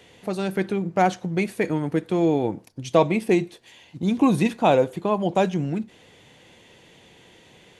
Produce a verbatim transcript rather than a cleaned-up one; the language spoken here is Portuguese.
fazer um efeito prático bem feito, um efeito digital bem feito. E, inclusive, cara, fica uma vontade muito